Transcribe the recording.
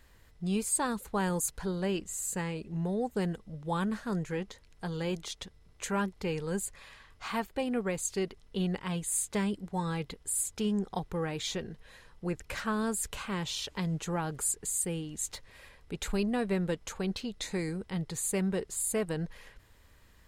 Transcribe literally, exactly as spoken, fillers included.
New South Wales police say more than one hundred alleged drug dealers have been arrested in a statewide sting operation, with cars, cash and drugs seized. Between November twenty-two and December seventh,